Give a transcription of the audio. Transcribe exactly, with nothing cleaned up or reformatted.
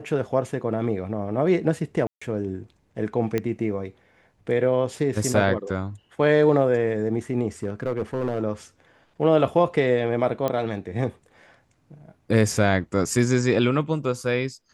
mucho de jugarse con amigos, no, no había, no existía mucho el, el competitivo ahí. Pero sí, sí me acuerdo. Exacto. Fue uno de, de mis inicios, creo que fue uno de los, uno de los juegos que me marcó realmente. Exacto. Sí, sí, sí. El uno punto seis.